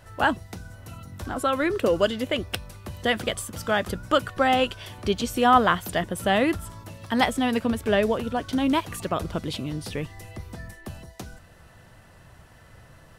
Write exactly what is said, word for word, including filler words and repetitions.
Well, that's our room tour. What did you think? Don't forget to subscribe to Book Break. Did you see our last episodes? And let us know in the comments below what you'd like to know next about the publishing industry.